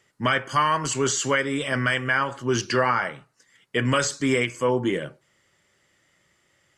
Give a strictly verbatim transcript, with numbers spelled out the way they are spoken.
My palms were sweaty and my mouth was dry. It must be a phobia.